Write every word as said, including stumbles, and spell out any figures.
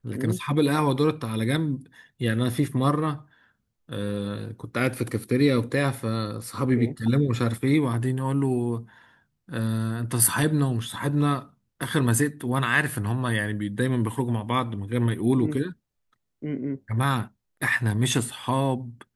لكن مم. اصحاب القهوه دولت على جنب. يعني انا في في مره آه كنت قاعد في الكافيتيريا وبتاع، فصحابي مم. بيتكلموا مش عارف ايه، وبعدين يقول له آه انت صاحبنا ومش صاحبنا. اخر ما زهقت، وانا عارف ان هما يعني بي دايما بيخرجوا مع بعض من غير ما يقولوا مم. كده. مم. يا جماعه احنا مش اصحاب.